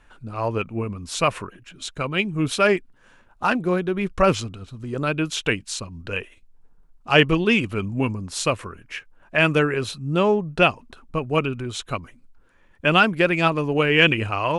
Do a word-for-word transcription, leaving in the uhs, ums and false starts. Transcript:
Now that women's suffrage is coming, who say, I'm going to be president of the United States someday. I believe in women's suffrage, and there is no doubt but what it is coming. And I'm getting out of the way anyhow,